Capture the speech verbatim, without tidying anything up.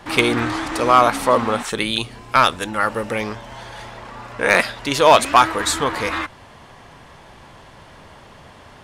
Kane, Dallara, Formula three at the Nürburgring. Eh, decent. Oh, it's backwards. Okay.